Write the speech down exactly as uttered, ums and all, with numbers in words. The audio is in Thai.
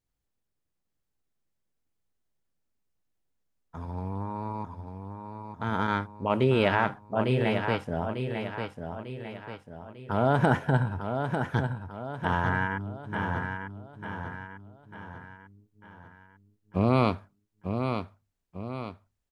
อ๋ออ่าอ่าบอดี้ครับบอดี้แลงเ u จเหรอบอดี้แลงเ u จเหรอบอดี้แลงเ u จเหรอเออเอออ่าอ่าอ่าอืมอืมอืม